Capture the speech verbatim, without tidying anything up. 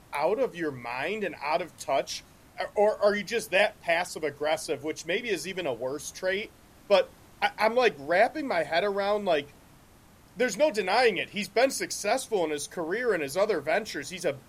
out of your mind and out of touch? Or are you just that passive aggressive, which maybe is even a worse trait? But I, I'm like wrapping my head around, like, there's no denying it. He's been successful in his career and his other ventures. He's a